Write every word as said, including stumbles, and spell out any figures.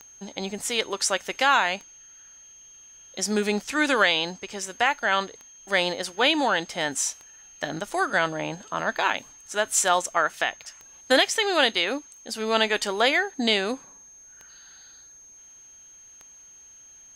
and you can see it looks like the guy is moving through the rain because the background rain is way more intense than the foreground rain on our guy. So that sells our effect. The next thing we want to do is we want to go to Layer, New,